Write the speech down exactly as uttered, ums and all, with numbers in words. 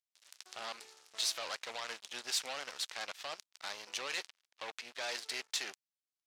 Um, just felt like I wanted to do this one, and it was kind of fun. I enjoyed it. Hope you guys did too.